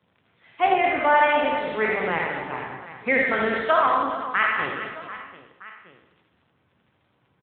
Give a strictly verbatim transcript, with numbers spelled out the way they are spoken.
Hey everybody, this is Rachel McIntyre. Here's my new song, I Think.